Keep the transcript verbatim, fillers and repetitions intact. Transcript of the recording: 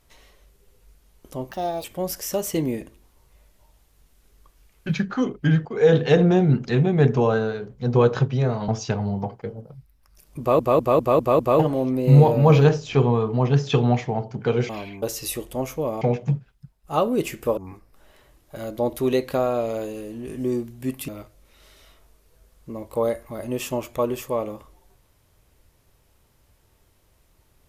Donc, Euh, je pense que ça, c'est mieux. et du coup, et du coup elle, elle-même, elle-même, elle doit, euh, elle doit être bien entièrement. Donc, euh, Bah, bah, bah, bah, bah, bah, bon, vraiment, mais moi, moi, je euh, reste sur, euh, moi, je reste sur mon choix. En tout cas, je ah, bah, c'est sur ton choix, hein. change pas. Ah oui, tu peux. Euh, dans tous les cas, euh, le, le but. euh, donc, ouais, ouais, ne change pas le choix alors.